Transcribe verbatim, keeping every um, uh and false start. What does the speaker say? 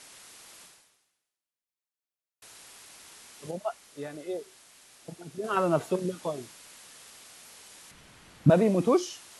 طب هم يعني ايه؟ هم قافلين على نفسهم ليه طيب؟ ما بيموتوش؟